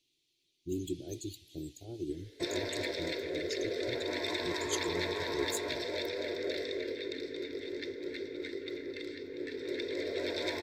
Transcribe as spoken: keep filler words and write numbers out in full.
Neben dem eigentlichen Planetarium dient das Planetarium Stuttgart noch der Sternwarte Babelsberg.